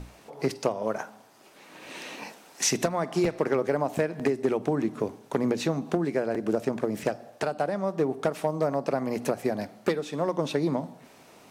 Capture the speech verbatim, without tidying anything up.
esto ahora. Si estamos aquí es porque lo queremos hacer desde lo público, con inversión pública de la Diputación Provincial. Trataremos de buscar fondos en otras administraciones, pero si no lo conseguimos,